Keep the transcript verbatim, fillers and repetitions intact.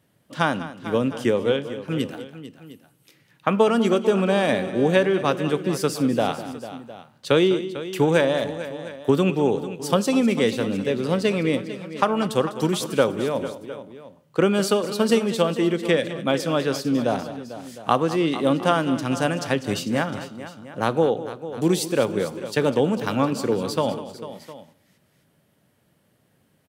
탄, 이건 기억을 합니다. 한 번은 이것 때문에 오해를 받은 적도 있었습니다. 저희 교회 고등부 선생님이 계셨는데 그 선생님이 하루는 저를 부르시더라고요. 그러면서 선생님이 저한테 이렇게 말씀하셨습니다. 아버지, 연탄 장사는 잘 되시냐? 라고 물으시더라고요. 제가 너무 당황스러워서